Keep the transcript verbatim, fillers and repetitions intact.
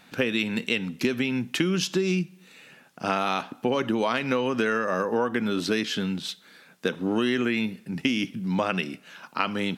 participating in Giving Tuesday. Uh, boy, do I know there are organizations that really need money. I mean,